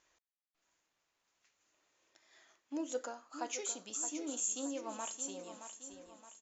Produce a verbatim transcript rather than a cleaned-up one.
музыка хочу себе синий синего мартини